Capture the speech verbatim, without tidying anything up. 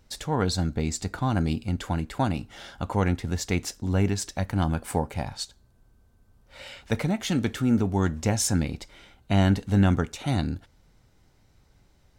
tourism-based economy in twenty twenty, according to the state's latest economic forecast. The connection between the word decimate and the number ten